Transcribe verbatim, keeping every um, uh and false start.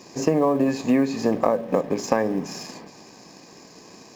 Seeing all these views is an art, not a science.